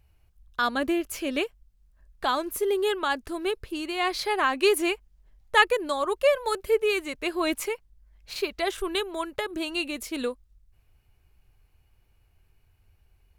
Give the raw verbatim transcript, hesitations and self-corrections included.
আমাদের ছেলে কাউন্সেলিংয়ের মাধ্যমে ফিরে আসার আগে যে তাকে নরকের মধ্যে দিয়ে যেতে হয়েছে সেটা শুনে মনটা ভেঙে গেছিল।